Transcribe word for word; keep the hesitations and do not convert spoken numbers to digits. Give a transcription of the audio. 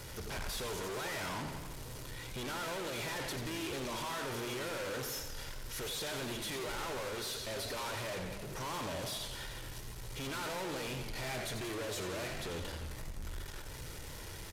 the Passover lamb, he not only had to be in the heart of the earth for seventy-two hours as God had promised, he not only had to be resurrected,